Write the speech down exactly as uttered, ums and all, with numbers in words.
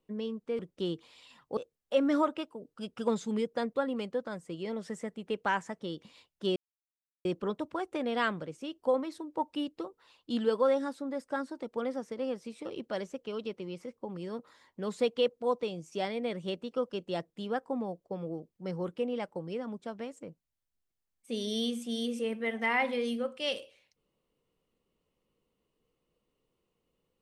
Mente porque o es mejor que co que que consumir tanto alimento tan seguido, no sé si a ti te pasa que que de pronto puedes tener hambre, ¿sí? Comes un poquito y luego dejas un descanso, te pones a hacer ejercicio y parece que, oye, te hubieses comido no sé qué potencial energético que te activa como como mejor que ni la comida muchas veces. Sí, sí, sí es verdad. Yo digo que